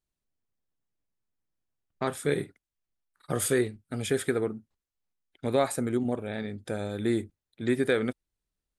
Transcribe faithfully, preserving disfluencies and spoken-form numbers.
حرفيا. حرفيا انا شايف كده برضه. الموضوع احسن مليون مره، يعني انت ليه ليه تتعب نفسك؟